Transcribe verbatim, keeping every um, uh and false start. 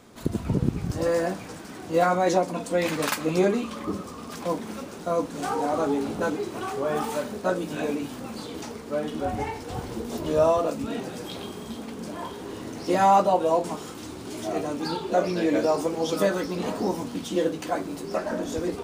Uh, ja, wij zaten op tweeëndertig. En jullie? Oh, oké. Okay. Ja, dat weet ik. Dat, dat weten jullie. Ja, dat weet ik. Ja, dat wel, maar dat weten jullie wel van onze verder. Ik hoor van Pietje, die krijgt niet te pakken, dus dat weet ik.